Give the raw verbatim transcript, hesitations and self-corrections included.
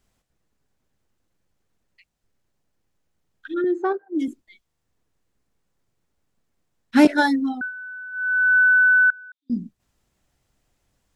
ああ、そうなんですね。はいはいはい。うん。